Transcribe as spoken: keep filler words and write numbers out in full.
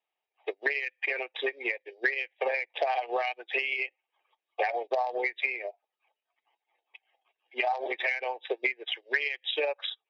the red Pendleton. He had the red flag tied around his head. That was always him. He always had on some either some red chucks